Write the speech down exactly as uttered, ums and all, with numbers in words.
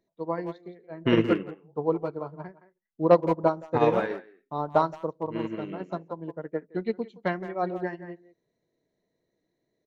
तो भाई उसके एंट्री पर हम्म। ढोल बजवाना है, पूरा ग्रुप डांस हाँ करेगा। भाई। हाँ, डांस हम्म परफॉर्मेंस करना है हम्म। सबको मिल करके, क्योंकि कुछ फैमिली वाले भी आएंगे।